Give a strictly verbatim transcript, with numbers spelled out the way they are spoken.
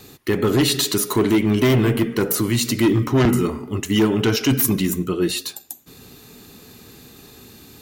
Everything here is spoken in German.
Der Bericht des Kollegen Lehne gibt dazu wichtige Impulse, und wir unterstützen diesen Bericht.